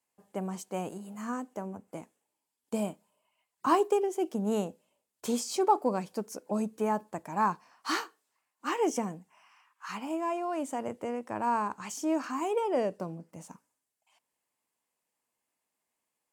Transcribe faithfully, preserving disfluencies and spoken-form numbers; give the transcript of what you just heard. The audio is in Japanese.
ってまして、いいなって思って。で、空いてる席にティッシュ箱が一つ置いてあったから、あ、あるじゃん。あれが用意されてるから足湯入れると思ってさ。